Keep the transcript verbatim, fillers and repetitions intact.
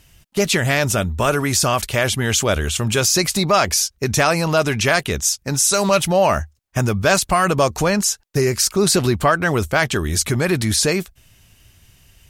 Get your hands on buttery soft cashmere sweaters from just sixty bucks, Italian leather jackets, and so much more. And the best part about Quince, they exclusively partner with factories committed to safe,